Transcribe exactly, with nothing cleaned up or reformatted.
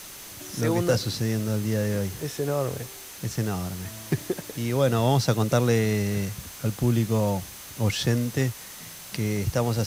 Segundo, lo que está sucediendo el día de hoy. Es enorme. Es enorme. Y bueno, vamos a contarle al público oyente que estamos